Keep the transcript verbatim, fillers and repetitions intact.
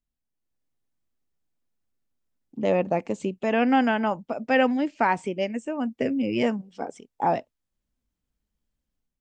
De verdad que sí, pero no, no, no, p- pero muy fácil, en ese momento de mi vida es muy fácil. A ver,